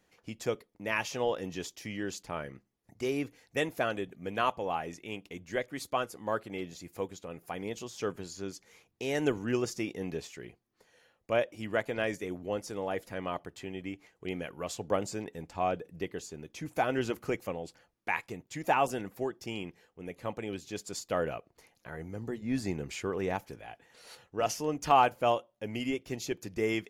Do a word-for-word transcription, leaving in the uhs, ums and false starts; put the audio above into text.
He took national in just two years' time. Dave then founded Monopolize, Incorporated, a direct response marketing agency focused on financial services and the real estate industry. But he recognized a once-in-a-lifetime opportunity when he met Russell Brunson and Todd Dickerson, the two founders of ClickFunnels, back in two thousand fourteen when the company was just a startup. I remember using them shortly after that. Russell and Todd felt immediate kinship to Dave